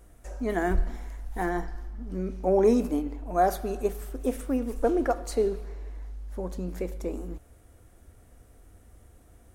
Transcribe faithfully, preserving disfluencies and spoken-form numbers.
you know, uh, all evening. Or else we, if if we, when we got to fourteen fifteen,